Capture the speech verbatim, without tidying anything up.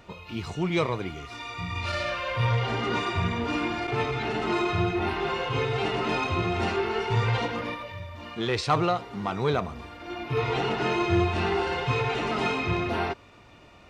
y Julio Rodríguez. Les habla Manuel Amado.